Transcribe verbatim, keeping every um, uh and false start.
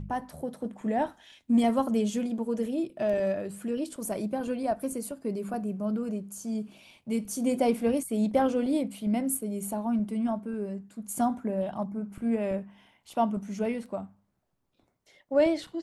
pas trop trop de couleurs, mais avoir des jolies broderies euh, fleuries, je trouve ça hyper joli. Après, c'est sûr que des fois, des bandeaux, des petits, des petits détails fleuris, c'est hyper joli. Et puis même, c'est, ça rend une tenue un peu euh, toute simple, euh, un peu plus, euh, je sais pas, un peu plus joyeuse, quoi. Ouais, je trouve